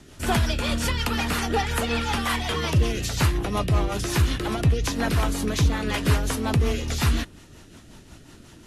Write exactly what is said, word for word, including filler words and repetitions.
I'm a boss, I'm a bitch, and a boss, I'ma shine like glass, I'm a bitch.